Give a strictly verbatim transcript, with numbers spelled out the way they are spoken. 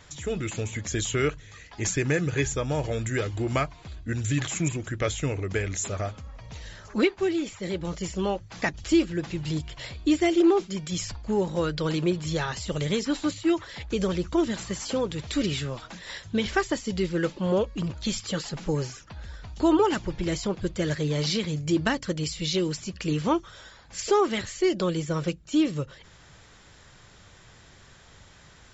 de son successeur et s'est même récemment rendu à Goma, une ville sous occupation rebelle, Sarah. Oui, police, ces rebondissements captivent le public. Ils alimentent des discours dans les médias, sur les réseaux sociaux et dans les conversations de tous les jours. Mais face à ces développements, une question se pose. Comment la population peut-elle réagir et débattre des sujets aussi clivants sans verser dans les invectives